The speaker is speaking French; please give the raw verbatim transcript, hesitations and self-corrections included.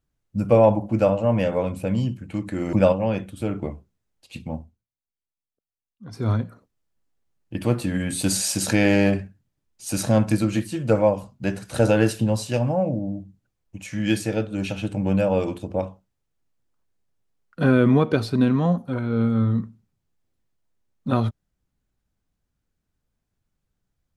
Ne pas avoir beaucoup d'argent, mais avoir une famille plutôt que beaucoup d'argent et être tout seul, quoi. Typiquement. C'est vrai. Et toi, tu, ce, ce serait, ce serait un de tes objectifs d'avoir, d'être très à l'aise financièrement ou, ou tu essaierais de chercher ton bonheur euh, autre part? Euh, moi, personnellement, euh, alors,